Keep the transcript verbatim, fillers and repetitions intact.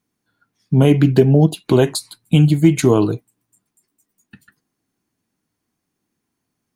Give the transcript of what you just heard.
May be demultiplexed individually.